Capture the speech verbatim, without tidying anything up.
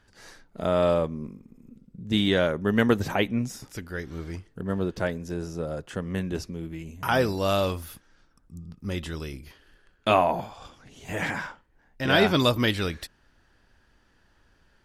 Um, the uh, Remember the Titans. It's a great movie. Remember the Titans is a tremendous movie. I love Major League. Oh, yeah. And yeah. I even love Major League two.